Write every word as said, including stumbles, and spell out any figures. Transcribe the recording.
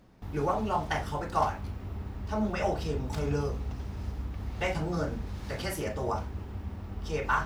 หรือว่ามึงลองแตะเขาไปก่อนถ้ามึงไม่โอเคมึงค่อยเลิกได้ทั้งเงินแต่แค่เสียตัวโอเคปะ